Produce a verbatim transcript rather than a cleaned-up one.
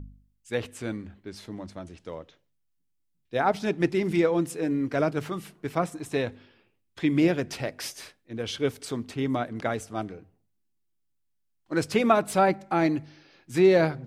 sechzehn bis fünfundzwanzig dort. Der Abschnitt, mit dem wir uns in Galater fünf befassen, ist der primäre Text in der Schrift zum Thema im Geist wandeln. Und das Thema zeigt ein sehr